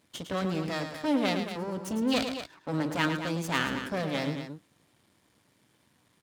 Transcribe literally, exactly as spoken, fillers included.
十多年的客人服务经验，我们将分享客人